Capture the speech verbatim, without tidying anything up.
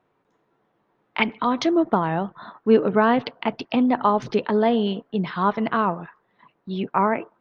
An automobile will arrive at the end of the alley in half an hour. You are